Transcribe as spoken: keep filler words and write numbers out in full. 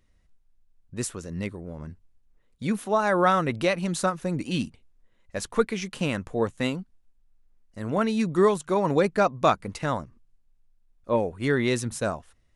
This was a nigger woman. "You fly around to get him something to eat, as quick as you can, poor thing. And one of you girls go and wake up Buck and tell him. Oh, here he is himself."